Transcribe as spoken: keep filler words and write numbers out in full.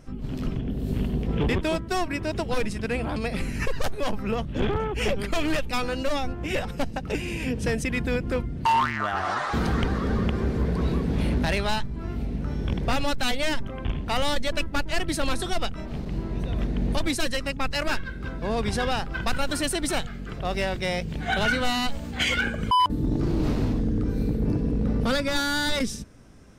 Ditutup, ditutup. Oh, di situ deh rame. Goblok. Gua ngeliat kanan doang. Sensi ditutup. Hari Pak. Pak mau tanya, kalau J T E C empat R bisa masuk nggak Pak? Bisa Pak. Oh bisa J T E C empat R Pak? Oh bisa Pak. empat ratus cc bisa? Oke oke. Terima kasih Pak. Halo guys.